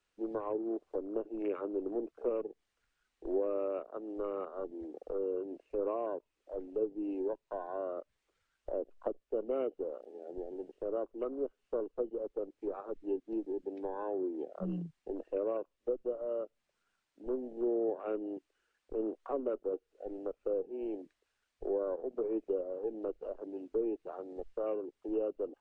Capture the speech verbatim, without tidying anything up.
بالمعروف والنهي عن المنكر، وأن الانحراف الذي وقع قد تمادى، يعني الانحراف لم يحصل فجأة في عهد يزيد بن معاوية، الانحراف بدأ منذ أن انقلبت المفاهيم وأبعد أئمة أهل البيت عن مسار القيادة